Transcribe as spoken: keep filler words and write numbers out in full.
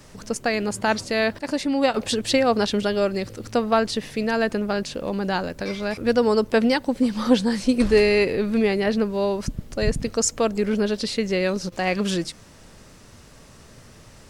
Kto staje na starcie, tak to się mówi, przy, przyjęło w naszym żargonie, kto, kto walczy w finale, ten walczy o medale. Także wiadomo, no pewniaków nie można nigdy wymieniać, no bo to jest tylko sport i różne rzeczy się dzieją, tak jak w życiu.